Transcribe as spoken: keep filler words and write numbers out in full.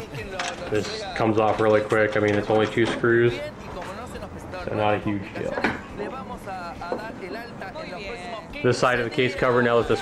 This comes off really quick. I mean, it's only two screws, so not a huge deal. This side of the case cover, now that this